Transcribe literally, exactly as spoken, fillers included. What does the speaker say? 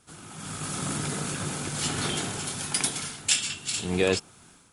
And guys,